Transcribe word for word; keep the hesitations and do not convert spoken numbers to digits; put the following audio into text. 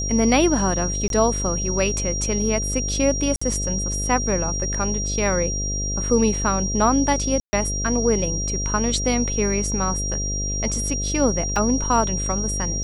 In the neighborhood of Udolpho, he waited till he had secured the assistance of several of the condottieri, of whom he found none that he addressed unwilling to punish their imperious master and to secure their own pardon from the Senate.